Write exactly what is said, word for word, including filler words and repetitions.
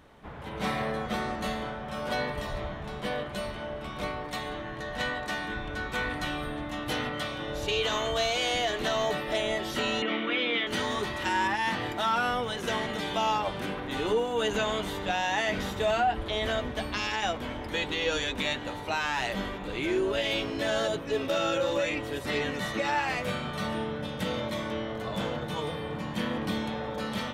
She don't wear no pants, she don't wear no tie. Always on the ball, always on strike. Strutting up the aisle, big deal, you get to fly. But you ain't nothing but a waitress in the sky.